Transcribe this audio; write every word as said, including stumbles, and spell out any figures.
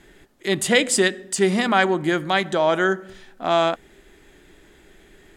and takes it, to him I will give my daughter. Uh,